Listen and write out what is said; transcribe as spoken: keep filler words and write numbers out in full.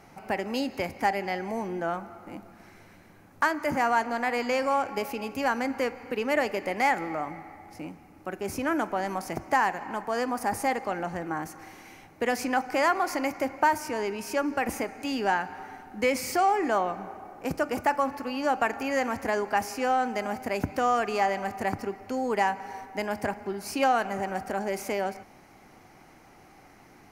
permite estar en el mundo, ¿sí? Antes de abandonar el ego, definitivamente primero hay que tenerlo, ¿sí? Porque si no, no podemos estar, no podemos hacer con los demás. Pero si nos quedamos en este espacio de visión perceptiva, de solo esto que está construido a partir de nuestra educación, de nuestra historia, de nuestra estructura, de nuestras pulsiones, de nuestros deseos,